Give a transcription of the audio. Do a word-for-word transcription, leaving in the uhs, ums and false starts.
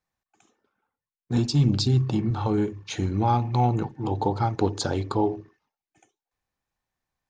你知唔知點去荃灣安育路嗰間缽仔糕